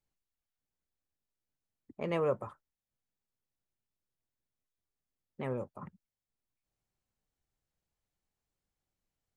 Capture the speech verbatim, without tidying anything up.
En Europa. En Europa.